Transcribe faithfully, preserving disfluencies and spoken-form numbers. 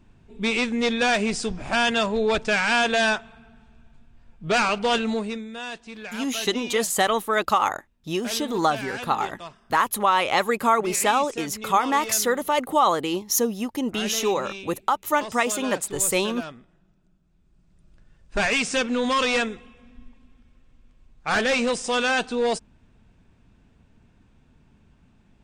بإذن الله سبحانه وتعالى بعض المهمات العقدية. You shouldn't just settle for a car. You should love your car. That's why every car we sell is CarMax certified quality, so you can be sure with upfront pricing that's the same. فعيسى ابن مريم عليه الصلاة والسلام